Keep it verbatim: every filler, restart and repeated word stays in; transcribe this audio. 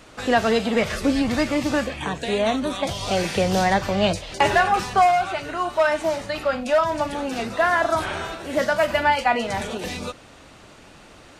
Y la cogió Yuribe. Oye, Yuribe, ¿qué es eso? Haciéndose el que no era con él. Estamos todos en grupo, a veces estoy con John, vamos en el carro y se toca el tema de Karina, sí.